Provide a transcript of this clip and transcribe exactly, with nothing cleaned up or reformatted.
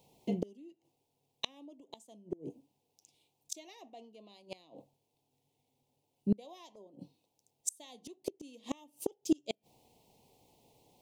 de rue Amadou Assane Ndoye cena bange ma ñaawo ndewa ɗon sa jukkiti ha fotti e